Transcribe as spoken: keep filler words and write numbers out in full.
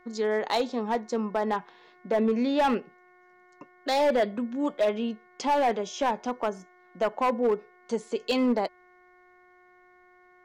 kujerar aikin hajjin bana da miliyan ɗaya da dubu ɗari tara da sha takwas da kwabo tasa'in da